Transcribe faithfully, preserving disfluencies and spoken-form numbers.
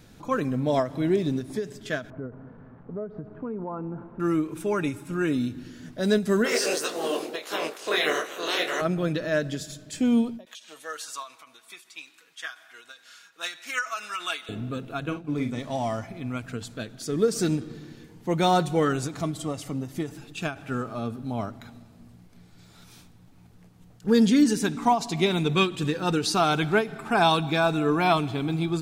According to Mark, we read in the fifth chapter, verses twenty-one through forty-three, and then for reasons that will become clear later, I'm going to add just two extra verses on from the fifteenth chapter. They, they appear unrelated, but I don't believe they are in retrospect. So listen for God's word as it comes to us from the fifth chapter of Mark. When Jesus had crossed again in the boat to the other side, a great crowd gathered around him, and he was